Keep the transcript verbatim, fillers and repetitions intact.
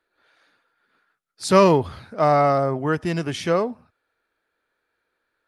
So uh, we're at the end of the show.